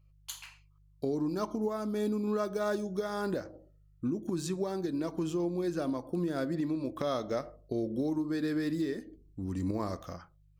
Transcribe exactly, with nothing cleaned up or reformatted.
Olunaku lw'ameenunula ga Uganda lukuzibwa ng'ennaku z'omwezi amakumi abiri mu mukaaga ogw'olubereberye buli mwaka.